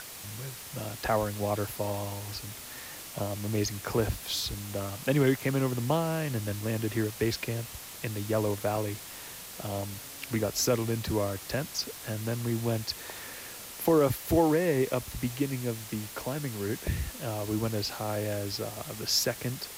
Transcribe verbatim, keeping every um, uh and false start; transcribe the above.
with uh, towering waterfalls and um, amazing cliffs. And uh, anyway, we came in over the mine and then landed here at base camp in the Yellow Valley. Um, we got settled into our tents, and then we went for a foray up the beginning of the climbing route. Uh, we went as high as uh, the second